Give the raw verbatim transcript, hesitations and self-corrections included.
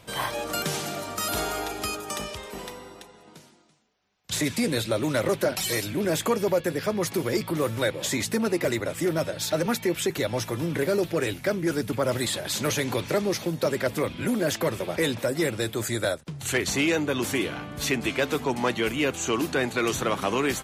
Si tienes la luna rota, en Lunas Córdoba te dejamos tu vehículo nuevo. Sistema de calibración A D A S. Además te obsequiamos con un regalo por el cambio de tu parabrisas. Nos encontramos junto a Decathlon. Lunas Córdoba, el taller de tu ciudad. FESI Andalucía, sindicato con mayoría absoluta entre los trabajadores